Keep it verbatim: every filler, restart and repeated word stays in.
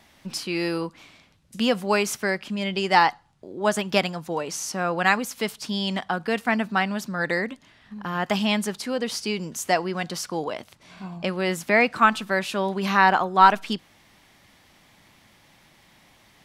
to be a voice for a community that wasn't getting a voice. So when I was fifteen, a good friend of mine was murdered uh, at the hands of two other students that we went to school with. Oh. It was very controversial. We had a lot of people